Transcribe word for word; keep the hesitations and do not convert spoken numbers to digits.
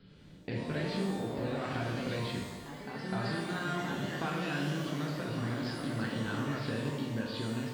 el precio o puede bajar el precio. Hace una, un par de años unas personas imaginaron hacer inversiones